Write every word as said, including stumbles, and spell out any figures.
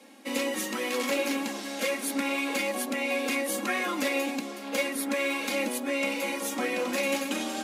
It's real me. It's me. It's me. It's real me. It's me. It's me. It's real me.